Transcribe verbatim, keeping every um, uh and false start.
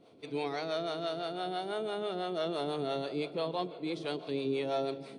دعائك رب شقيا